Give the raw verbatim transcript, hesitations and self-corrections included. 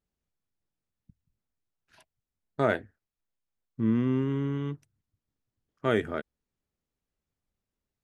はい。うーん。はいはい。